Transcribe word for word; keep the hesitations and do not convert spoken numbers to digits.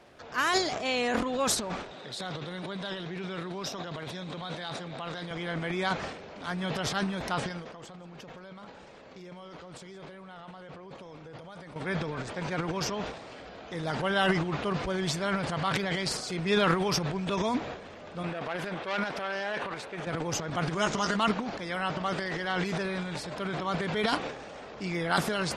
al eh, rugoso. Exacto, ten en cuenta que el virus del rugoso que apareció en tomate hace un par de años aquí en Almería, año tras año está haciendo, causando muchos problemas y hemos conseguido tener una gama de productos de tomate en concreto con resistencia al rugoso, en la cual el agricultor puede visitar nuestra página que es sin miedo al rugoso punto com, donde aparecen todas nuestras variedades con resistencia al rugoso, en particular tomate Marcus, que ya era un tomate que era líder en el sector de tomate pera y que gracias